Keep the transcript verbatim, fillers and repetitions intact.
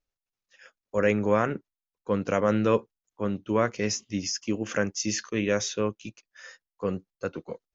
Oraingoan, kontrabando kontuak ez dizkigu Frantzisko Irasokik kontatuko.